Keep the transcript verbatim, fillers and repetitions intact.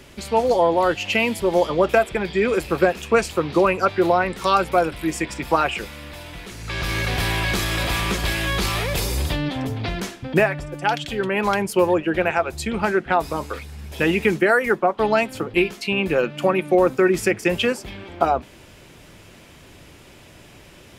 swivel or a large chain swivel, and what that's going to do is prevent twist from going up your line caused by the three sixty flasher. Next, attached to your mainline swivel, you're going to have a two hundred pound bumper. Now you can vary your bumper lengths from eighteen to twenty-four, thirty-six inches. Um,